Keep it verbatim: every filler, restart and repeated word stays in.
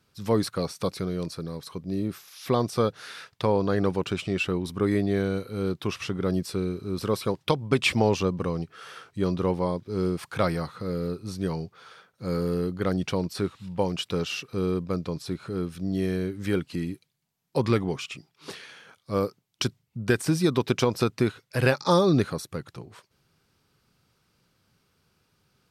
wojska stacjonujące na wschodniej flance, to najnowocześniejsze uzbrojenie tuż przy granicy z Rosją, to być może broń jądrowa w krajach z nią graniczących, bądź też będących w niewielkiej odległości. Czy decyzje dotyczące tych realnych aspektów